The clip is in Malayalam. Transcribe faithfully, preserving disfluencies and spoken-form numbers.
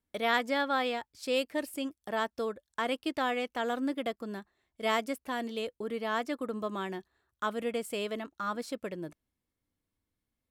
രാജാവായ ശേഖർ സിംഗ് റാത്തോഡ് അരയ്ക്കു താഴെ തളർന്നുകിടക്കുന്ന രാജസ്ഥാനിലെ ഒരു രാജകുടുംബമാണ് അവരുടെ സേവനം ആവശ്യപ്പെടുന്നത്.